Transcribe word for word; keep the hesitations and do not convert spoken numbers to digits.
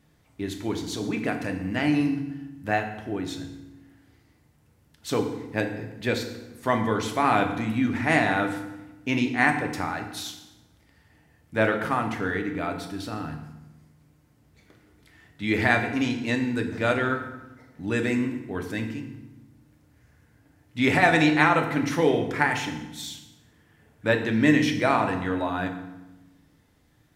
is poison. So we've got to name that poison. So uh, just from verse five, do you have any appetites that are contrary to God's design? Do you have any in the gutter living or thinking? Do you have any out of control passions that diminish God in your life